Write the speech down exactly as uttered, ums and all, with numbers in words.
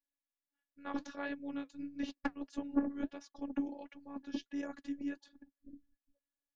Nach drei Monaten Nichtbenutzung wird das Konto automatisch deaktiviert.